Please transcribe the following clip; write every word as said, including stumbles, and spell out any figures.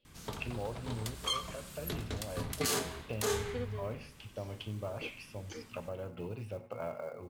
O que move muito é o capitalismo. É, tem nós que estamos aqui embaixo, que somos trabalhadores, a, a,